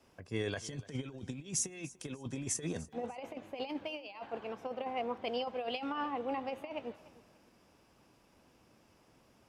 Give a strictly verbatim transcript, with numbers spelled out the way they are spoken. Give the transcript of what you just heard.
a que la gente que lo utilice, que lo utilice bien. Me parece excelente idea, porque nosotros hemos tenido problemas algunas veces